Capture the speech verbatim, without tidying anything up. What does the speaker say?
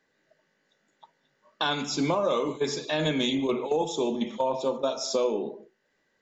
And tomorrow his enemy would also be part of that soul.